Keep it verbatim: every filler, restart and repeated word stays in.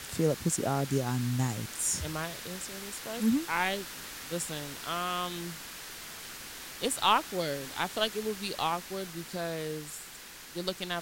feel like pussy all day all night. Am I answering this first? Mm-hmm. I listen. Um, it's awkward. I feel like it would be awkward because you're looking at